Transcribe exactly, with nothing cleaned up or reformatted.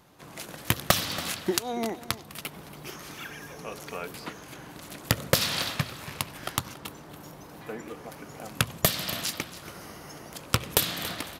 That's close. Don't look like a camera.